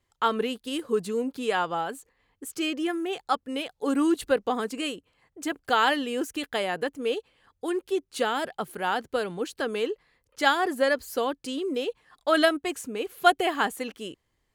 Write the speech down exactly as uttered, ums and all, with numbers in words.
امریکی ہجوم کی آواز اسٹیڈیم میں اپنے عروج پر پہنچ گئی جب کارل لیوس کی قیادت میں ان کی چار افراد پر مشتمل چار ضرب سو ٹیم نے اولمپکس میں فتح حاصل کی۔